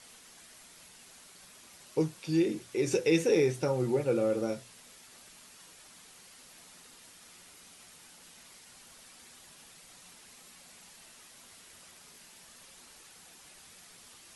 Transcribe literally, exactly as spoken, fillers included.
Ok, ese, ese está muy bueno, la verdad.